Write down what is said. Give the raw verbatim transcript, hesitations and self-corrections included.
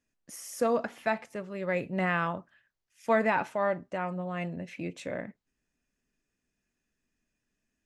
so effectively right now for that far down the line in the future.